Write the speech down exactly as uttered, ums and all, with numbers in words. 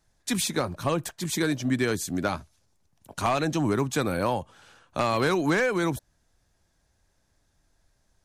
특집 시간, 가을 특집 시간이 준비되어 있습니다. 가을엔 좀 외롭잖아요. 아, 왜, 왜 외롭,